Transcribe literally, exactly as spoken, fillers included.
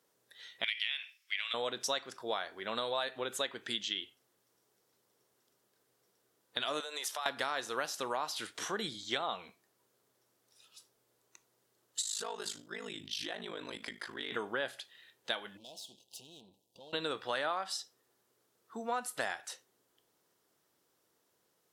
And again, we don't know what it's like with Kawhi. We don't know what it's like with P G. And other than these five guys, the rest of the roster is pretty young. So this really genuinely could create a rift that would mess with the team going into the playoffs. Who wants that?